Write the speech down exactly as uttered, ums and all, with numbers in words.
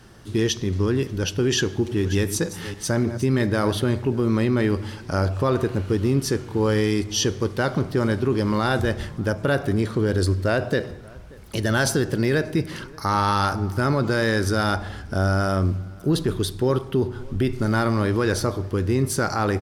uspješniji i bolji, da što više okupljaju djece, samim time da u svojim klubovima imaju a, kvalitetne pojedince koji će potaknuti one druge mlade da prate njihove rezultate i da nastave trenirati, a znamo da je za a, uspjeh u sportu bitna naravno i volja svakog pojedinca, ali